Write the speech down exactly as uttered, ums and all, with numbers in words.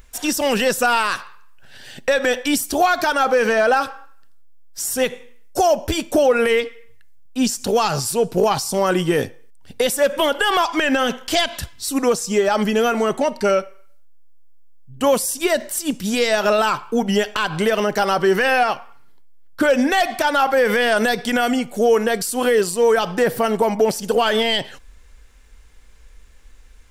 Qui songe ça? Eh bien, histoire canapé vert là, c'est copie-coller histoire zo poisson en ligue. Et c'est pendant que je mène enquête sous dossier, je me rendre moins compte que dossier type Pierre là, ou bien Adler dans canapé vert, que nèg canapé vert, nèg qui nan micro, nèg sous réseau, y a défendre comme bon citoyen.